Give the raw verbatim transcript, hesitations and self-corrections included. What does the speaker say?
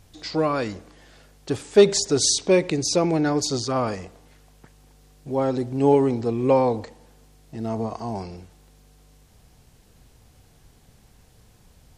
try to fix the speck in someone else's eye while ignoring the log in our own.